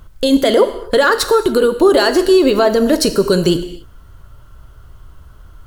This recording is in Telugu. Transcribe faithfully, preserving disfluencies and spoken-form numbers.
ఇంతలో రాజ్కోట్ గ్రూపు రాజకీయ వివాదంలో చిక్కుకుంది.